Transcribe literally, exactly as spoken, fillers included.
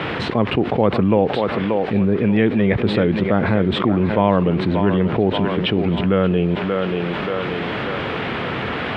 I've talked quite a lot, quite a lot in the in the opening episodes about how the school environment is really important for children's learning. learning, learning.